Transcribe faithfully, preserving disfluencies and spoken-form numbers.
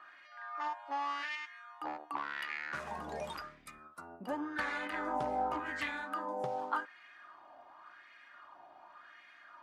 Bananas, pajamas.